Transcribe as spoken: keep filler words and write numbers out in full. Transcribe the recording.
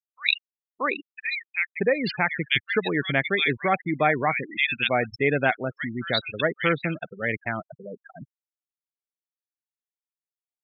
Free. Free. Today's tactic to triple your connect rate is brought to you by Rocket Reach, who provides data that lets you reach out to the right person at the right account at the right time.